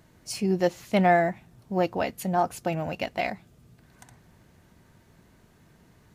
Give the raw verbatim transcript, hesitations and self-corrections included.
to the thinner liquids, and I'll explain when we get there.